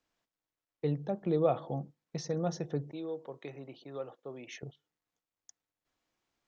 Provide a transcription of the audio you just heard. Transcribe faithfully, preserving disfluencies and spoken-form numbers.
El tackle bajo es el más efectivo porque es dirigido a los tobillos.